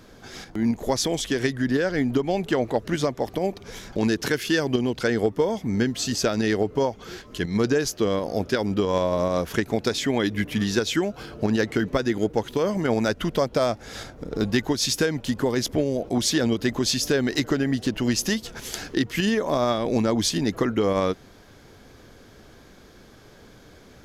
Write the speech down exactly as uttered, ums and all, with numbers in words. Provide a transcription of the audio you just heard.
Une croissance qui est régulière et une demande qui est encore plus importante. On est très fiers de notre aéroport, même si c'est un aéroport qui est modeste en termes de fréquentation et d'utilisation. On n'y accueille pas des gros porteurs, mais on a tout un tas d'écosystèmes qui correspondent aussi à notre écosystème économique et touristique. Et puis, on a aussi une école de...